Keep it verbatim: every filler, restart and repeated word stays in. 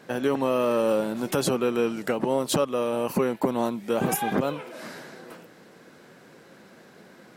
اليوم نتجه للجابون، ان شاء الله اخوي نكونوا عند حسن الظن.